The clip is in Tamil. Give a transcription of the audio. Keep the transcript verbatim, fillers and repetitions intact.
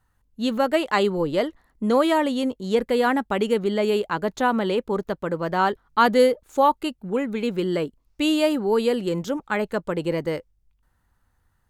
இவ்வகை ஐ ஓ எல் நோயாளியின் இயற்கையான படிக வில்லையை அகற்றாமலே பொருத்தப்படுவதால் அது ஃபாகிக் உள்விழி வில்லை (பி ஐ ஓ எல்) என்றும் அழைக்கப்படுகிறது.